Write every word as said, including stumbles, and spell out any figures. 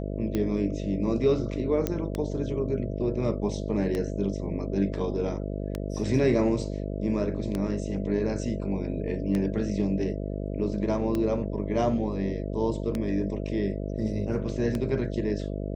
entiendo. Y sí, no, Dios, es que igual hacer los postres, yo creo que todo el tema de postres, panaderías es de los temas más delicados de la Sí, cocina, digamos. Mi madre cocinaba y siempre era así, como el, el nivel de precisión de los gramos, gramo por gramo, de todo súper medido, porque sí, la sí. repostería siento que requiere eso.